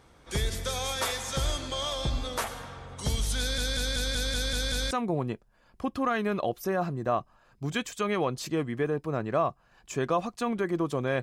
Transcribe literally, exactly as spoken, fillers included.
삼공오님, 포토라인은 없애야 합니다. 무죄 추정의 원칙에 위배될 뿐 아니라 죄가 확정되기도 전에